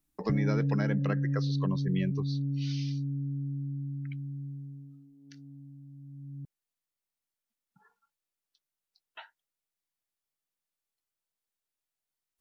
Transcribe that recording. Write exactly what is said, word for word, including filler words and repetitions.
oportunidad de poner en práctica sus conocimientos.